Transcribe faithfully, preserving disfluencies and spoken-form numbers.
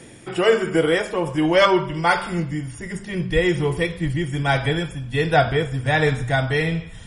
joins the rest of the world marking the sixteen days of activism against gender-based violence campaign